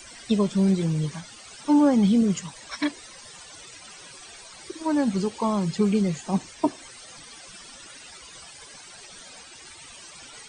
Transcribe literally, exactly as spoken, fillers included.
이거 좋은 질문이다. 휴무에는 힘을 줘. 휴무는 무조건 졸린 일상.